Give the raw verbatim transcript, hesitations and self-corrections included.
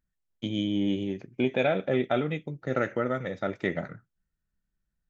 Y literal, el, al único que recuerdan es al que gana.